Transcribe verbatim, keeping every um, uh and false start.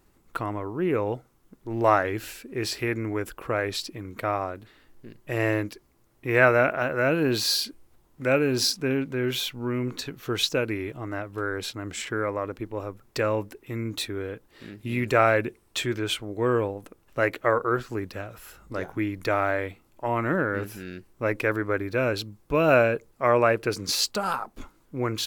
comma, real life is hidden with Christ in God. Hmm. And yeah, that that is that is there. There's room to, for study on that verse, and I'm sure a lot of people have delved into it. Mm-hmm. You died to this world, like our earthly death, like yeah. we die on earth, mm-hmm. like everybody does, but our life doesn't stop when